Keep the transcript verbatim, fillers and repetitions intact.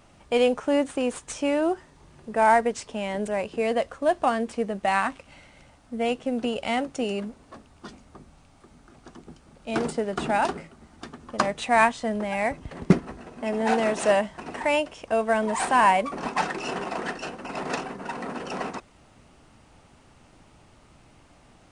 It includes these two garbage cans right here that clip onto the back. They can be emptied into the truck. Get our trash in there. And then there's a crank over on the side.